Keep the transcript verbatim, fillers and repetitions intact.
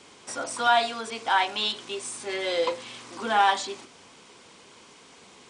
So, so I use it, I make this uh, goulash. It